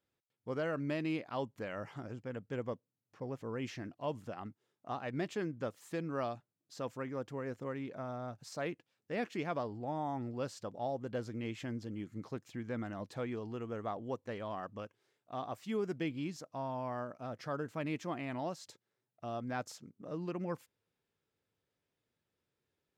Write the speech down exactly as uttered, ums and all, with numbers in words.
Well, there are many out there. There's been a bit of a proliferation of them. Uh, I mentioned the FINRA Self-Regulatory Authority uh, site. They actually have a long list of all the designations, and you can click through them, and I'll tell you a little bit about what they are. But uh, a few of the biggies are uh, Chartered Financial Analyst. Um, that's a little more